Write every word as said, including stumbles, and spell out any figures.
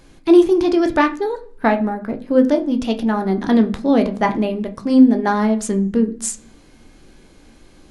"Anything to do with Bracknell?" cried Margaret, who had lately taken on an unemployed of that name to clean the knives and boots.